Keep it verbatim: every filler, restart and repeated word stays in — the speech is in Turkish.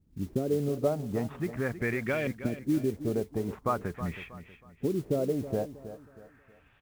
Risale-i Nur'dan gençlik rehberi gayet kat'i bir surette ispat etmiş. Bu risale ise